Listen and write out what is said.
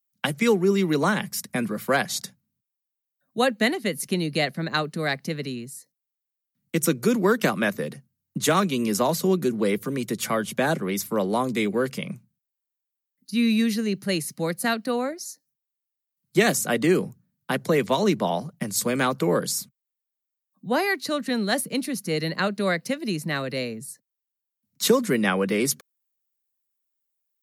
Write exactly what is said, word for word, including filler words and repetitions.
I feel really relaxed and refreshed. What benefits can you get from outdoor activities? It's a good workout method. Jogging is also a good way for me to charge batteries for a long day working. Do you usually play sports outdoors? Yes, I do. I play volleyball and swim outdoors. Why are children less interested in outdoor activities nowadays? Children nowadays